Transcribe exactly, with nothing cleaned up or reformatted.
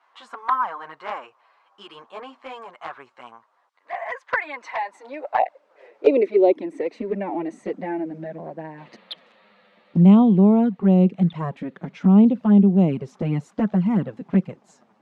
Just a mile in a day, eating anything and everything. That's pretty intense, and you, I, even if you like insects, you would not want to sit down in the middle of that. Now Laura, Greg, and Patrick are trying to find a way to stay a step ahead of the crickets.